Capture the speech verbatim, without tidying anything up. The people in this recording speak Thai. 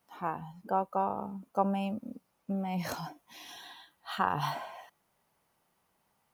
ค่ะ ก็ ก็ ก็ไม่ ไม่ ค่ะ ค่ะ